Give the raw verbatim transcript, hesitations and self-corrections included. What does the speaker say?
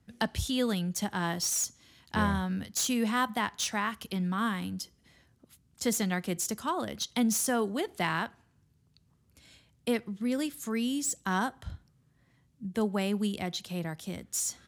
appealing to us um, yeah. to have that track in mind to send our kids to college. And so with that, it really frees up the way we educate our kids.